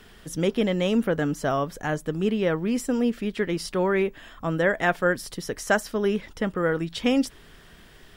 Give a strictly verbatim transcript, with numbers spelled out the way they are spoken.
is making a name for themselves, as the media recently featured a story on their efforts to successfully temporarily change